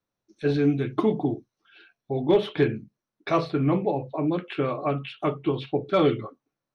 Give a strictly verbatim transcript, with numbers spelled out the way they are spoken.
as in the Cuckoo, Rogozkin cast a number of amateur actors for Paragon.